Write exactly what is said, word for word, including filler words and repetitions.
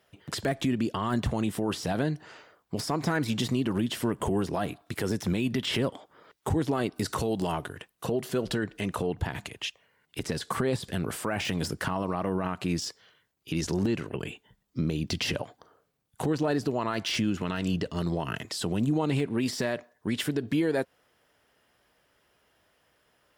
expect you to be on twenty-four seven. Well, sometimes you just need to reach for a Coors Light because it's made to chill. Coors Light is cold lagered, cold filtered, and cold packaged. It's as crisp and refreshing as the Colorado Rockies. It is literally made to chill. Coors Light is the one I choose when I need to unwind. So when you want to hit reset, reach for the beer that